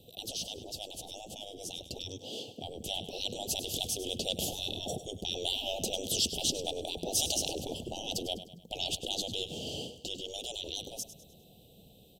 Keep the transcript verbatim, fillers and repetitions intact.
einzuschränken, was wir in der Vergangenheit gesagt haben. Ähm, wir halten uns ja die Flexibilität vor, auch über mehrere Themen zu sprechen, dann äh, passiert das einfach. Also wir beleuchten also die, die, die Medienereignisse